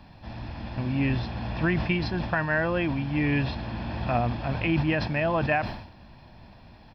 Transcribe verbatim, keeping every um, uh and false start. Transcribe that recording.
And we used three pieces primarily. We used um, an A B S male adapter.